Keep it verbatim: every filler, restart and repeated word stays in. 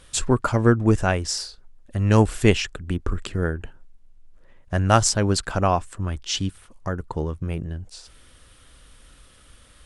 were covered with ice, and no fish could be procured, and thus I was cut off from my chief article of maintenance.